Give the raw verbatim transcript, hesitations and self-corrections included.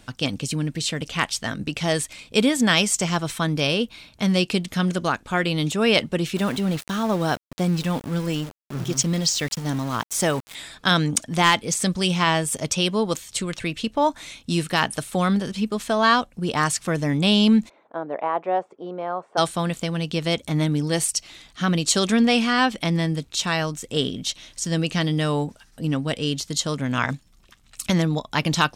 in because you want to be sure to catch them, because it is nice to have a fun day and they could come to the block party and enjoy it. But if you don't do any follow-up, then you don't really mm-hmm. get to minister to them a lot. So um, that is simply has a table with two or three people. You've got the form that the people fill out. We ask for their name, Um, their address, email, cell phone if they want to give it, and then we list how many children they have and then the child's age. So then we kind of know, you know, what age the children are. And then we'll, I can talk